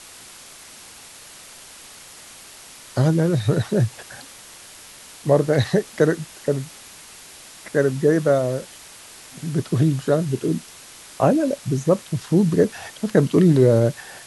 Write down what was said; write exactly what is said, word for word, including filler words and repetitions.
آه، لا، لا. مرّة كانت كانت كانت جايبة بتقول مش عارف بتقول آه، لا، لأ، بالضبط، المفروض بجد مش عارفة كانت بتقول